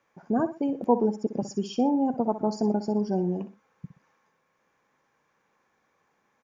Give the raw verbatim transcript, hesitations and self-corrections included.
наций в области просвещения по вопросам разоружения.